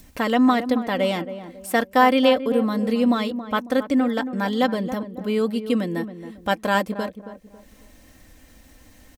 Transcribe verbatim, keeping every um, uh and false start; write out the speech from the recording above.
സ്ഥലം മാറ്റം തടയാൻ സർക്കാരിലെ ഒരു മന്ത്രിയുമായി പത്രത്തിനുള്ള നല്ല ബന്ധം ഉപയോഗിക്കുമെന്ന് പത്രാധിപർ